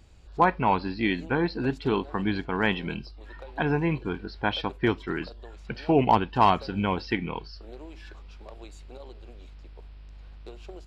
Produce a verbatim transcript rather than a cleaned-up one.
White noise is used both as a tool for musical arrangements and as an input for special filters that form other types of noise signals.